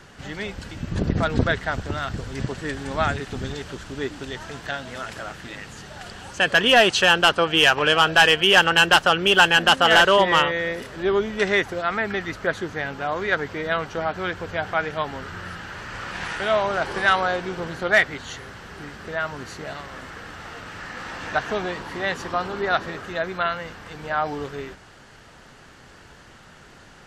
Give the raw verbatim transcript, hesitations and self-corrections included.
Ti, ti fanno un bel campionato, di poter rinnovare il tuo benedetto scudetto dei trenta anni manca alla Firenze. Senta, Ljajic è andato via, voleva andare via, non è andato al Milan, è andato alla Roma. Devo dire questo, a me mi è dispiaciuto che andavo via perché era un giocatore che poteva fare comodo. Però ora speriamo che è venuto questo Repic, speriamo che sia. D'altronde Firenze vanno via, la Fiorentina rimane e mi auguro che